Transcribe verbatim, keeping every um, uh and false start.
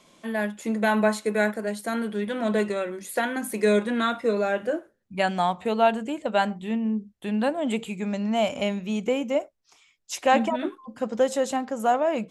Çünkü ben başka bir arkadaştan da duydum, o da görmüş. Sen nasıl gördün, ne yapıyorlardı? Ya ne yapıyorlardı değil de ben dün dünden önceki gün mü ne M V'deydi. Hı Çıkarken de hı. bu kapıda çalışan kızlar var ya,